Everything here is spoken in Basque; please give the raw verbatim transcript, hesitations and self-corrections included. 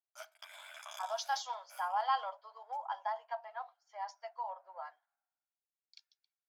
Adostasun zabala lortu dugu aldarrikapenok zehazteko orduan.